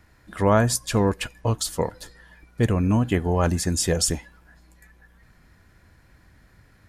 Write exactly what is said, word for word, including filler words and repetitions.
Christ Church, Oxford, pero no llegó a licenciarse.